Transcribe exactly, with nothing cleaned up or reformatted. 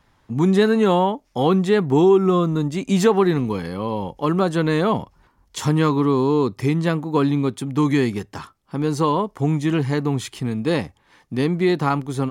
문제는요, 언제 뭘 넣었는지 잊어버리는 거예요. 얼마 전에요, 저녁으로 된장국 얼린 것 좀 녹여야겠다 하면서 봉지를 해동시키는데 냄비에 담고선